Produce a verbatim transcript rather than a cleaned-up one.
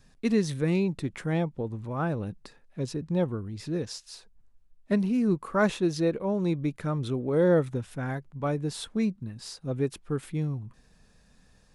It is vain to trample the violent, as it never resists, and he who crushes it only becomes aware of the fact by the sweetness of its perfume.